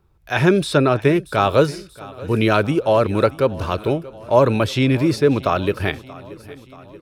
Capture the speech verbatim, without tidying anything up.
اہم صنعتیں کاغذ، بنیادی اور مرکب دھاتوں اور مشینری سے متعلق ہیں۔